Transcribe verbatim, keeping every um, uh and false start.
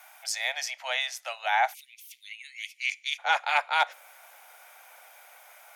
in as he plays the laugh from three.